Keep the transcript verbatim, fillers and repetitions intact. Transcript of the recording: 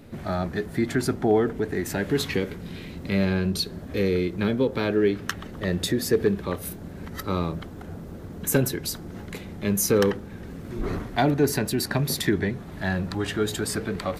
Um, it features a board with a Cypress chip and a nine volt battery and two sip and puff uh, sensors. And so out of those sensors comes tubing, and which goes to a sip and puff